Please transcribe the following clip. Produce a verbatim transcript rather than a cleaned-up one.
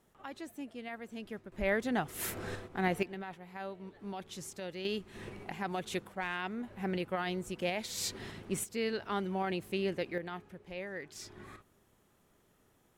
I just think you never think you're prepared enough. And I think no matter how m- much you study, how much you cram, how many grinds you get, you still on the morning feel that you're not prepared.